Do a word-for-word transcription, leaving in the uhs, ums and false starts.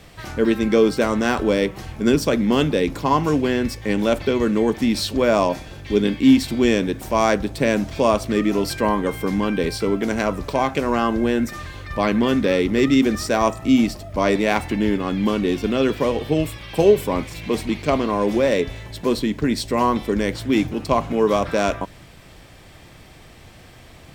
Everything goes down that way. And then it's like Monday, calmer winds and leftover northeast swell with an east wind at five to ten plus, maybe a little stronger for Monday. So we're going to have the clocking around winds by Monday, maybe even southeast by the afternoon on Mondays. Another whole cold front is supposed to be coming our way. It's supposed to be pretty strong for next week. We'll talk more about that